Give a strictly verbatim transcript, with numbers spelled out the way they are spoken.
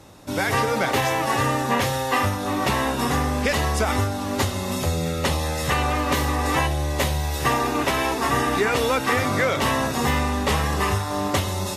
Back to the Mets. Hit time. You're looking good.